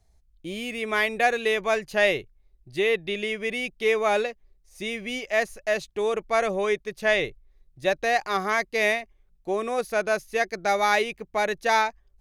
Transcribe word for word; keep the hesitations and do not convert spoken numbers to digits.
ई reminder label छै जे delivery केवल सीवीएस स्टोर पर होइत छै जतय अहाँकेँ कोनो सदस्यक दवाइक पर्चा